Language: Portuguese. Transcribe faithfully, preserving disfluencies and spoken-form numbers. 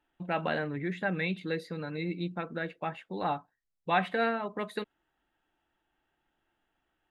trabalhando justamente lecionando em em faculdade particular. Basta o profissional